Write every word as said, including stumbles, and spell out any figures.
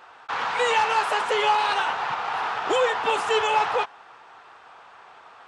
Minha Nossa Senhora! O impossível aconteceu!